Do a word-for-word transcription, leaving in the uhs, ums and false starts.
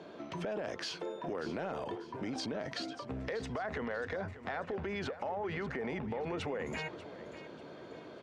FedEx, where now meets next. It's back, America. Applebee's all-you-can-eat boneless wings.